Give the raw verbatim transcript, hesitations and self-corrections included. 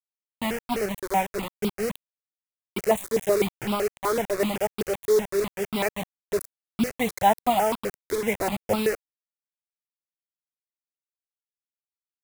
Ich lasse es für mich mal vorne, aber wenn man das dazu will, ich merke, das gibt mich gerade mal auf, das will ich auch nicht.